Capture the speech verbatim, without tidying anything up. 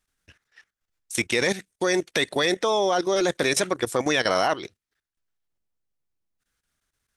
Si quieres, cuen- te cuento algo de la experiencia porque fue muy agradable.